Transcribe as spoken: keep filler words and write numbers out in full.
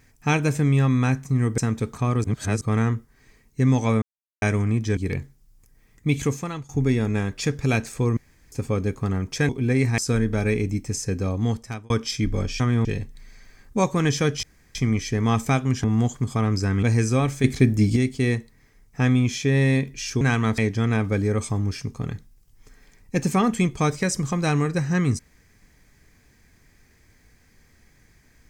هر دفعه میام متنی رو به سمت کار رو خز کنم یه مقاومت درونی جلوگیره. میکروفونم خوبه یا نه، چه پلتفرم استفاده کنم، چه حوله حساری برای ادیت صدا، محتوا چی باشه، واکنشات چی میشه، موفق میشم مخ میخورم زمین و هزار فکر دیگه که همیشه شو نرم افزار هیجان اولیه رو خاموش میکنه. اتفاقا تو این پادکست میخوام در مورد همین